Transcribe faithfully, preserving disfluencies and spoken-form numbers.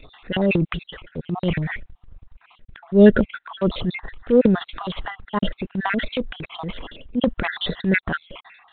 very beautiful mirror. Work of sculpture through much fantastic masterpieces in the precious metal.